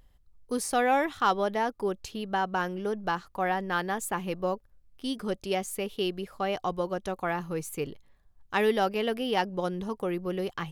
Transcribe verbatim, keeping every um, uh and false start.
ওচৰৰ সাৱদা কোঠী বা বাংলোত বাস কৰা নানা চাহেবক কি ঘটি আছে সেই বিষয়ে অৱগত কৰা হৈছিল আৰু লগে লগে ইয়াক বন্ধ কৰিবলৈ আহিছিল।